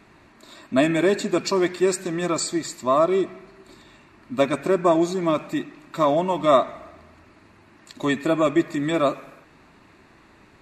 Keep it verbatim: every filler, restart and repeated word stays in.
Naime, reći da čovjek jeste mjera svih stvari, da ga treba uzimati kao onoga koji treba biti mjera